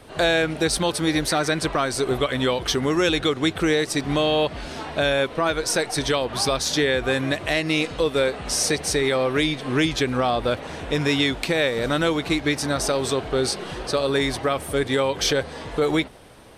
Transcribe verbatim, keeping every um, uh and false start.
Um, the small to medium-sized enterprises that we've got in Yorkshire were really good. We created more uh, private sector jobs last year than any other city or re region rather in the U K. And I know we keep beating ourselves up as sort of Leeds, Bradford, Yorkshire, but we